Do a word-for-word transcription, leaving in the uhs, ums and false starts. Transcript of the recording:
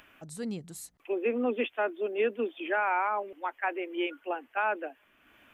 Estados Unidos. Inclusive nos Estados Unidos já há uma academia implantada